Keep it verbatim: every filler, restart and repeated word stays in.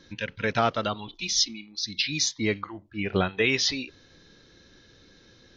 interpretata da moltissimi musicisti e gruppi irlandesi.